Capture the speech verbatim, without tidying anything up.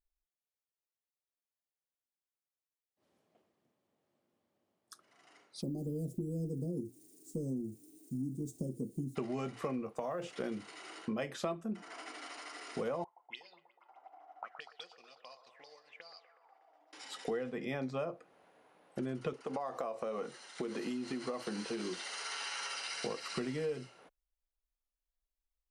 Somebody asked me the other day, so you just take a piece of wood from the forest and make something? Well, yeah. I picked this one up off the floor of the shop. Squared the ends up, and then took the bark off of it with the easy roughing tool. Works pretty good.